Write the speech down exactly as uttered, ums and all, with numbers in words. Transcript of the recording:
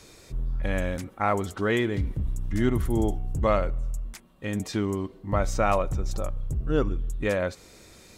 and I was grading beautiful buds into my salads and stuff. Really? Yes.